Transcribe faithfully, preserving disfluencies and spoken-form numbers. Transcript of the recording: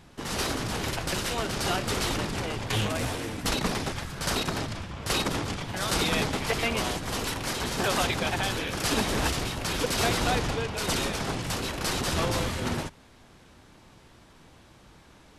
just want to dive into the pit right here. Turn on the edge. Dang it. I like that. Nice, nice window there. Oh my god.